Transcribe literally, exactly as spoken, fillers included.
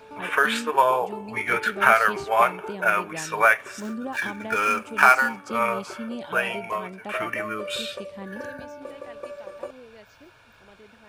First of all, we go to pattern one. Uh, we select the pattern of playing mode, Fruity Loops.